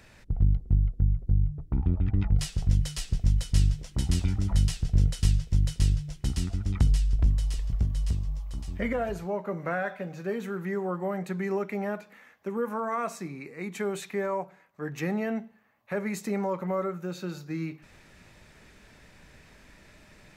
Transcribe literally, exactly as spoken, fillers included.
Hey guys, welcome back. In today's review we're going to be looking at the Rivarossi H O scale Virginian heavy steam locomotive. This is the